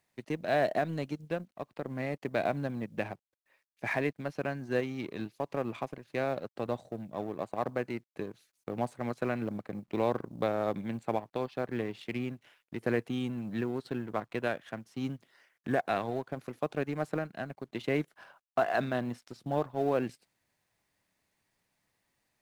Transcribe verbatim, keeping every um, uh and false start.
بتبقى آمنة جدًا أكتر ما هي تبقى آمنة من الدهب، في حالة مثلًا زي الفترة اللي حصلت فيها التضخُّم أو الأسعار بدأت في مصر مثلًا لمّا كان الدولار بقى من سبعتاشر لعشرين لتلاتين ل وصل بعد كده خمسين. لأ، هو كان في الفترة دي مثلًا أنا كنت شايف أأمن استثمار هو الاست